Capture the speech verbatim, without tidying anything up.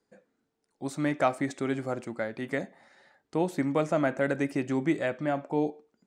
उसमें काफ़ी स्टोरेज भर चुका है, ठीक है। तो सिंपल सा मेथड है, देखिए जो भी ऐप में आपको